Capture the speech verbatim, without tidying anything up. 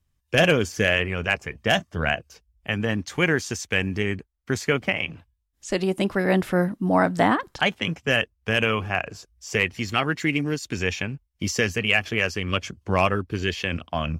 Beto said, you know, that's a death threat. And then Twitter suspended Frisco Kane. So do you think we're in for more of that? I think that Beto has said he's not retreating from his position. He says that he actually has a much broader position on